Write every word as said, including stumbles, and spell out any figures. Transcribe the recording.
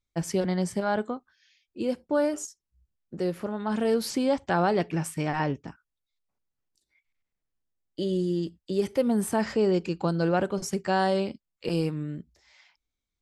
en ese barco, y después, de forma más reducida, estaba la clase alta. Y, y este mensaje de que cuando el barco se cae, eh,